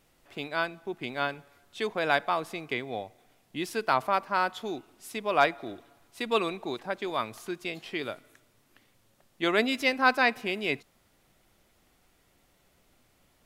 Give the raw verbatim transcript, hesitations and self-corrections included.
平安不平安，就回来报信给我。于是打发他出希伯来谷，希伯伦谷，他就往示剑去了。有人遇见他在田野，